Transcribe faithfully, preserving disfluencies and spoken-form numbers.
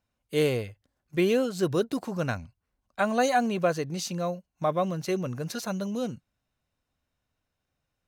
ए, बेयो जोबोद दुखु गोनां। आंलाय आंनि बाजेटनि सिङाव माबा मोनसे मोनगोनसो सानदोंमोन!